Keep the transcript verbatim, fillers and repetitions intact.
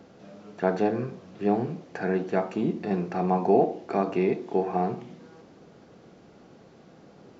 Jajangmyeon Teriyaki and Tamago Kake Gohan